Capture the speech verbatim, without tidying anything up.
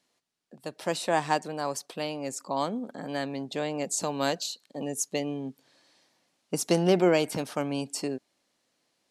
the pressure I had when I was playing is gone, and I'm enjoying it so much. And it's been it's been liberating for me to